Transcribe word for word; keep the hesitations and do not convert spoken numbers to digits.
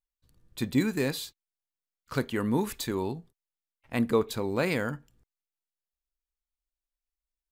To do this, click your Move tool and go to Layer,